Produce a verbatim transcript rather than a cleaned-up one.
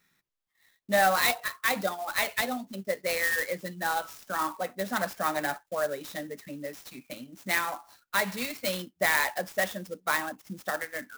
No, I, I don't. I, I don't think that there is enough strong, like there's not a strong enough correlation between those two things. Now, I do think that obsessions with violence can start at an